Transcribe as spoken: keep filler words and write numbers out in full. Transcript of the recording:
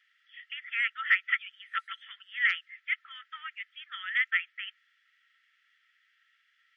呢次亦都係七月二十六號以嚟一個多月之內咧第四。